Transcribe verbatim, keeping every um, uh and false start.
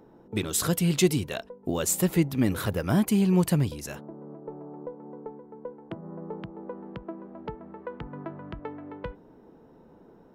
بنسخته الجديدة واستفد من خدماته المتميزة.